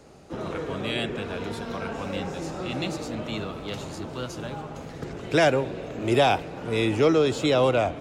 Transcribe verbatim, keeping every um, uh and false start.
Correspondientes, las luces correspondientes. En ese sentido, ¿y allí se puede hacer algo? Claro, mirá, eh, yo lo decía ahora.